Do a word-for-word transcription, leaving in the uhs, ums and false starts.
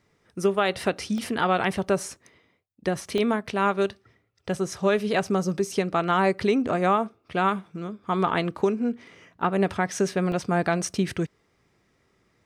so weit vertiefen, aber einfach, dass das Thema klar wird, dass es häufig erstmal so ein bisschen banal klingt. Oh ja, klar, ne, haben wir einen Kunden. Aber in der Praxis, wenn man das mal ganz tief durch